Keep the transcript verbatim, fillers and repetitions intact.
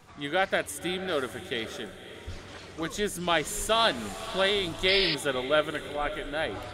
You got that Steam notification, which is my son playing games at eleven o'clock at night.